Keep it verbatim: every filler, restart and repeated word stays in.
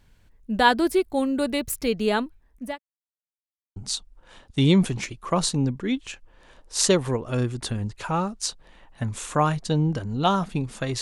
Dadoji Konddev stadium, the infantry crossing the bridge, several overturned carts, and frightened and laughing faces